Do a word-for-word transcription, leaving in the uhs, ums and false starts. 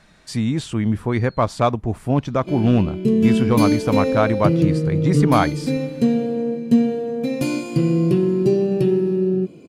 isso e me foi repassado por fonte da coluna, disse o jornalista Macário Batista. E disse mais: